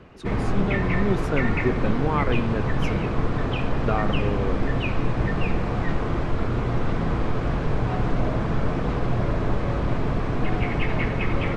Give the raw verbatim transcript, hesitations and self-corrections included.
Susține, nu sunt de pe moară inerție, dar